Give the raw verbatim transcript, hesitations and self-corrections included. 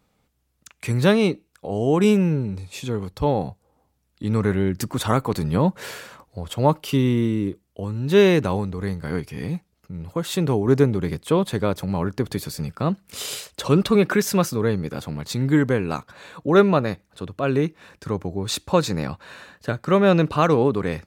굉장히 어린 시절부터 이 노래를 듣고 자랐거든요. 어, 정확히 언제 나온 노래인가요, 이게? 음, 훨씬 더 오래된 노래겠죠? 제가 정말 어릴 때부터 있었으니까. 전통의 크리스마스 노래입니다. 정말 징글벨락. 오랜만에 저도 빨리 들어보고 싶어지네요. 자, 그러면은 바로 노래